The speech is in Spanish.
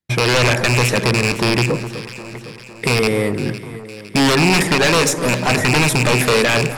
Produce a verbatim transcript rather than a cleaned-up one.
mayoría de la gente se atiende en el público. Eh, y en líneas generales, Argentina es un país federal,